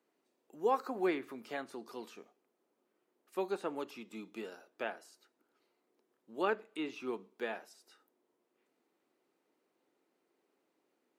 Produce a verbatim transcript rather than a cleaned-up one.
Walk away from cancel culture. Focus on what you do be- best. What is your best?